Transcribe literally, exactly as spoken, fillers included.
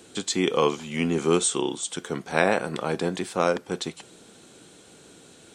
of universals to compare and identify particular